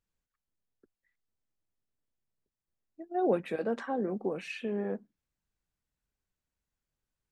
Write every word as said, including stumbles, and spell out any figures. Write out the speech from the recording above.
因为我觉得他如果是